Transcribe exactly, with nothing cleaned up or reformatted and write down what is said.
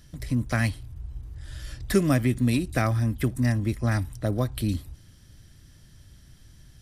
thiên tai. Thương mại Việt-Mỹ tạo hàng chục ngàn việc làm tại Hoa Kỳ.